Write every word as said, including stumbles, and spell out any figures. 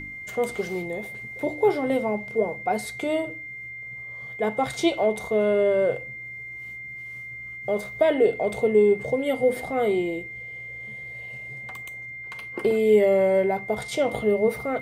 Je pense que je mets neuf. Pourquoi j'enlève un point? Parce que la partie entre, euh, entre, pas le, entre le premier refrain et, et euh, la partie entre le refrain